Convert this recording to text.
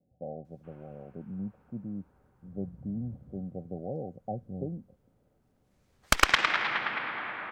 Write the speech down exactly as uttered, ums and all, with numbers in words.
souls of the world. It needs to be the doomsting of the world. I mm. think